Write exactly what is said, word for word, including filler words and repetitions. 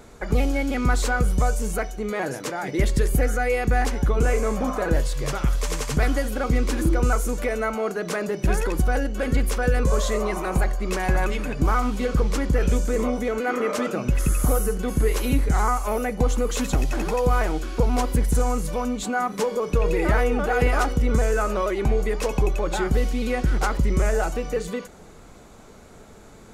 Nie, nie, nie ma szans w walce z Actimelem. Jeszcze se zajebę kolejną buteleczkę. Będę zdrowiem tryskał na sukę, na mordę będę tryskał. Cwel będzie cwelem, bo się nie znam z Actimelem. Mam wielką pytę, dupy mówią na mnie pyton. Wchodzę w dupy ich, a one głośno krzyczą. Wołają pomocy, chcą dzwonić na pogotowie. Ja im daję Actimela, no i mówię po kłopocie. Wypiję Actimela, ty też wypij.